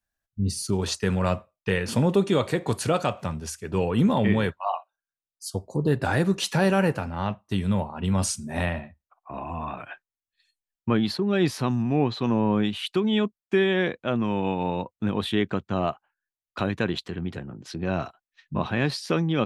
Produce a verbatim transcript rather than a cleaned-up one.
日数をしてもらって、その時は結構辛かったんですけど、今思えば、そこでだいぶ鍛えられたなっていうのはありますね。はい。まあ、磯貝さんも、その、人によって、あの、ね、教え方変えたりしてるみたいなんですが、まあ、林さんには